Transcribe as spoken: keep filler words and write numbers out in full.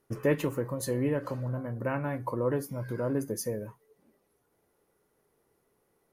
El techo fue concebida como una membrana en colores naturales de seda.